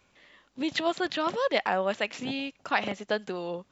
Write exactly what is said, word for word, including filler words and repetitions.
which was a drama that I was actually quite hesitant to